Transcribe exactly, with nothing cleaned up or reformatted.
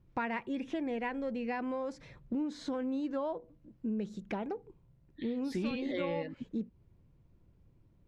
para ir generando, digamos, un sonido mexicano, un sí, sonido... Eh... y